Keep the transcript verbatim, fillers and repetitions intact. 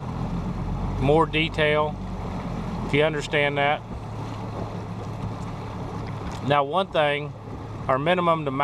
more detail, if you understand that. Now, one thing, our minimum to